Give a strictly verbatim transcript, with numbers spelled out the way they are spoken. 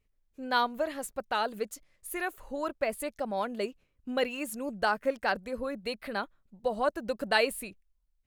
ਨਾਮਵਰ ਹਸਪਤਾਲ ਵਿੱਚ ਸਿਰਫ਼ ਹੋਰ ਪੈਸੇ ਕਮਾਉਣ ਲਈ ਮਰੀਜ਼ ਨੂੰ ਦਾਖ਼ਲ ਕਰਦੇ ਹੋਏ ਦੇਖਣਾ ਬਹੁਤ ਦੁਖਦਾਈ ਸੀ।